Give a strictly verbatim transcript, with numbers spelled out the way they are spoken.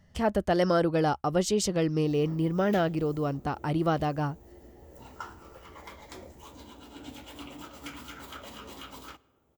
ಅಖ್ಯಾತ ತಲೆಮಾರುಗಳ ಅವಶೇಷಗಳ್ಮೇಲೆ ನಿರ್ಮಾಣ ಆಗಿರೋದು ಅಂತ ಅರಿವಾದಾಗ